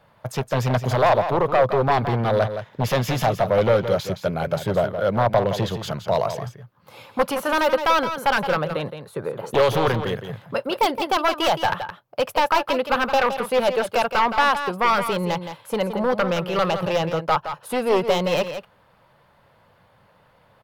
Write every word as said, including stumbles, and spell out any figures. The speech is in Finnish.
Sitten sinne, kun se laava purkautuu maan pinnalle, niin sen sisältä voi löytyä sitten näitä syvä, maapallon sisuksen palasia. Mutta siis sä sanoit, että tämä on sadan kilometrin syvyydestä. Joo, suurin piirtein. Miten, miten voi tietää? Eikö tämä kaikki nyt vähän perustu siihen, että jos kerta on päästy vaan sinne, sinne niin kuin muutamien kilometrien tota, syvyyteen, niin eikö